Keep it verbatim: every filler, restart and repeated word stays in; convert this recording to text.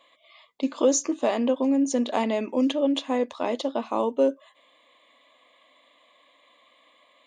Die größten Veränderungen sind eine im unteren Teil breitere Haube